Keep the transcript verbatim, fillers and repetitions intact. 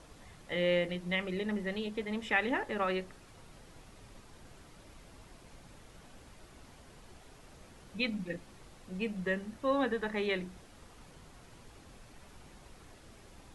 آه نعمل لنا ميزانية كده نمشي عليها، ايه رأيك؟ جدا جدا، فوق ما تتخيلي.